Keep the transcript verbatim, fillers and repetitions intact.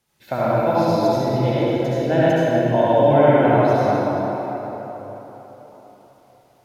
found fossils indicate lengthening of orogenic lifespan.